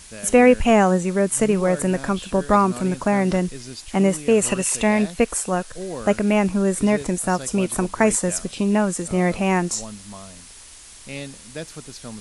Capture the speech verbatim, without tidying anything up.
He's very pale as he rode citywards in the comfortable brougham from the Clarendon, and his face had a stern, fixed look, like a man who has nerved himself to meet some crisis which he knows is near at hand. And that's what this film is